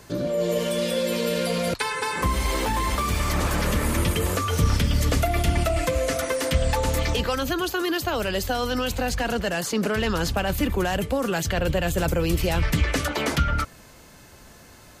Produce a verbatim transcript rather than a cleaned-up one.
Y conocemos también hasta ahora el estado de nuestras carreteras sin problemas para circular por las carreteras de la provincia.